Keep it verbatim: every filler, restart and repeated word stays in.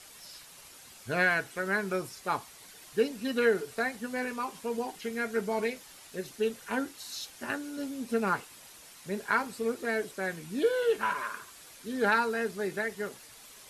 Yeah, tremendous stuff. Dinky-doo, thank you very much for watching, everybody. It's been outstanding tonight. Been absolutely outstanding. Yeehaw! Yeehaw, Leslie, thank you.